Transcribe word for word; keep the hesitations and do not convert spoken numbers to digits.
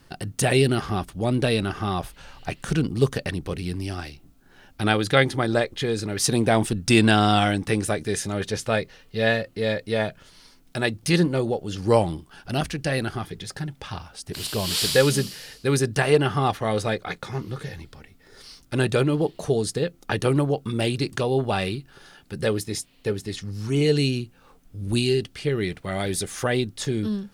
a day and a half, one day and a half, I couldn't look at anybody in the eye. And I was going to my lectures and I was sitting down for dinner and things like this. And I was just like, yeah, yeah, yeah. And I didn't know what was wrong. And after a day and a half, it just kind of passed. It was gone. But there was a there was a day and a half where I was like, I can't look at anybody. And I don't know what caused it. I don't know what made it go away. But there was this there was this really weird period where I was afraid to mm.